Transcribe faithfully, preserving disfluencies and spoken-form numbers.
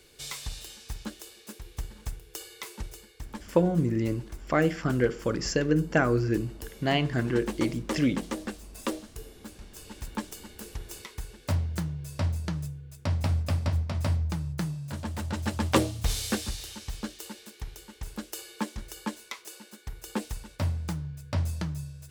four million five hundred forty-seven thousand nine hundred eighty-three,